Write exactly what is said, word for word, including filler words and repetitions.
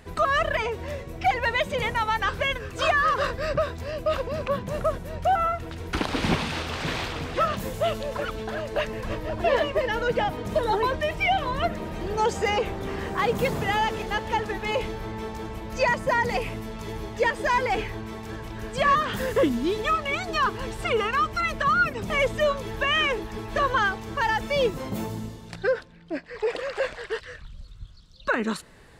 ¡Corre! ¡Que el bebé sirena va a nacer ya! ¡Me ha liberado ya de la maldición! No sé. Hay que esperar a que nazca el bebé. ¡Ya sale! ¡Ya sale! ¡Ya! ¡Niño, niña! ¡Sirena Tritón! ¡Es un pez! ¡Toma! ¡Para ti! Pero